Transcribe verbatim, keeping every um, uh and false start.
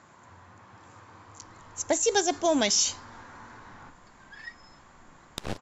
спасибо за помощь